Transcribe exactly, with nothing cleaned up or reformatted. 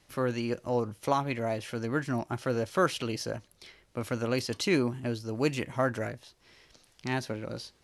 for the old floppy drives for the original, uh, for the first Lisa. But for the Lisa two, it was the widget hard drives. That's what it was.